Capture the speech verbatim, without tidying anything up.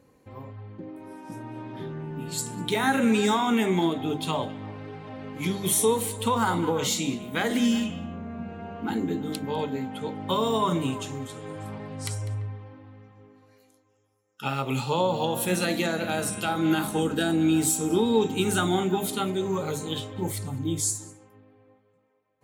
گر میان ما دوتا یوسف تو هم باشی، ولی من به دنبال تو آنی چون زلیخاست. قبلها حافظ اگر از غم نخوردن می سرود، این زمان گفتم بگو از عشق گفتم نیست.